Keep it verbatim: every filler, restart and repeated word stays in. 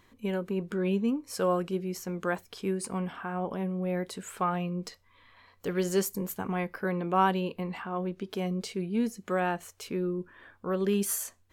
It'll be breathing, so I'll give you some breath cues on how and where to find the resistance that might occur in the body and how we begin to use the breath to release